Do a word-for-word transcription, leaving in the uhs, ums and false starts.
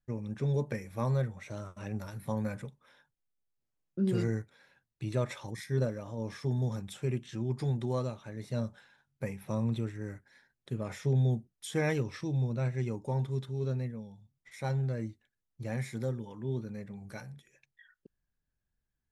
是我们中国北方那种山，还是南方那种，就嗯，是比较潮湿的，然后树木很翠绿，植物众多的，还是像北方，就是对吧？树木虽然有树木，但是有光秃秃的那种山的岩石的裸露的那种感觉。